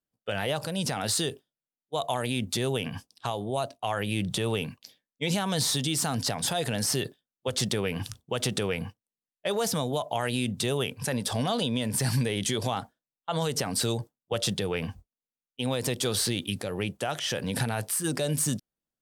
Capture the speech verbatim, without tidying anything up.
本来要跟你讲的是 What are you doing? 好 What are you doing? 因为听他们实际上讲出来可能是 What you doing? What you doing? 诶，为什么 What are you doing? 在你头脑里面这样的一句话他们会讲出 What you doing? 因为这就是一个 reduction. 你看它字跟字